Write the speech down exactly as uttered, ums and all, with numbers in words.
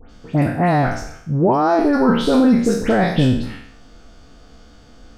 and asked why there were so many subtractions.